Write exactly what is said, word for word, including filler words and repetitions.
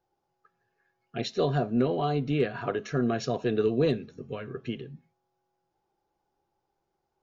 I still have no idea how to turn myself into the wind, the boy repeated.